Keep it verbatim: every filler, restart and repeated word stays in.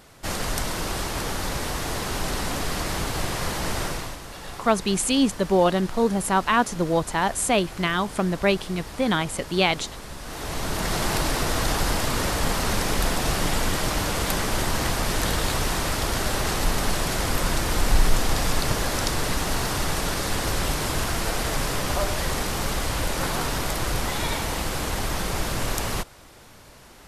Crosby seized the board and pulled herself out of the water, safe now from the breaking of thin ice at the edge.